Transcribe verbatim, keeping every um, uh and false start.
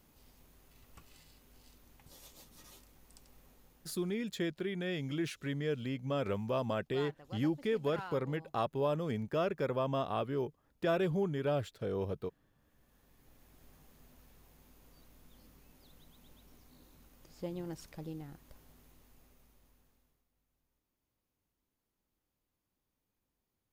Sunil છેત્રીને English premier લીગમાં રમવા માટે UK. Work permit આપવાનો ઇનકાર કરવામાં આવ્યો ત્યારે હું નિરાશ થયો હતો.